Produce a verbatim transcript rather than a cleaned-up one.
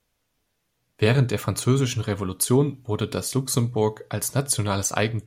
Während der Französischen Revolution wurde das Luxemburg als nationales Eigentum